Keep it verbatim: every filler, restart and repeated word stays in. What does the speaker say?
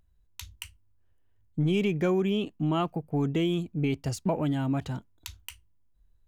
Nyiri gawri, maa ko kooday bee tasɓa o nyaamata.